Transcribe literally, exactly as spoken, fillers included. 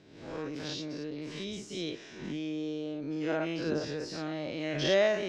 i servizi di miglioramento della situazione energetica.